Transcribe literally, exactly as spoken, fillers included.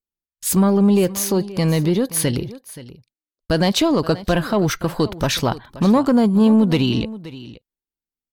С малым лет сотни наберется ли? Поначалу, как пороховушка в ход пошла, много над ней мудрили.